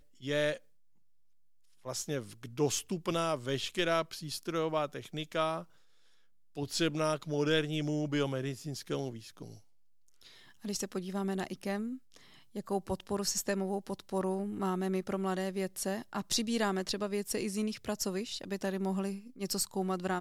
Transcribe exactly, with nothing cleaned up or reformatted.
je vlastně dostupná veškerá přístrojová technika potřebná k modernímu biomedicínskému výzkumu. A když se podíváme na I K E M, jakou podporu, systémovou podporu máme my pro mladé vědce a přibíráme třeba vědce i z jiných pracovišť, aby tady mohli něco zkoumat v rámci